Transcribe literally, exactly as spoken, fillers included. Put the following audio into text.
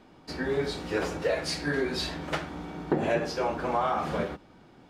Screws, just deck screws. The heads don't come off. Like